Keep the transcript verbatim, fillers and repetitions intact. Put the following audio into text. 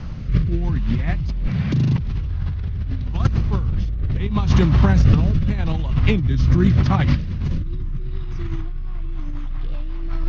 Or yet? But first, they must impress an old panel of industry titans.